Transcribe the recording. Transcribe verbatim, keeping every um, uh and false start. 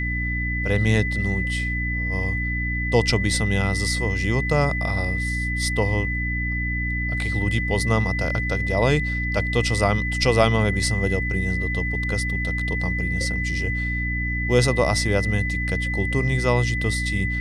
premietnúť to, čo by som ja zo svojho života a z toho, akých ľudí poznám a tak, a tak ďalej, tak to čo, zauj- to, čo zaujímavé by som vedel priniesť do toho podcastu, tak to tam prinesem. Čiže bude sa to asi viac menej týkať kultúrnych záležitostí,